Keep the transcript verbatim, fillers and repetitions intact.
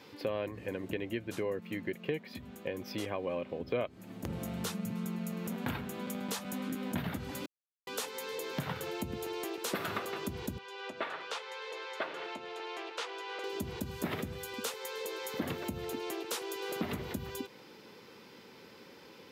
It's on, and I'm going to give the door a few good kicks and see how well it holds up.